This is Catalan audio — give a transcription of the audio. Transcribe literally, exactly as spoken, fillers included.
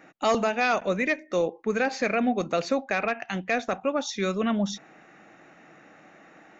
El degà o director podrà ser remogut del seu càrrec en cas d'aprovació d'una moció.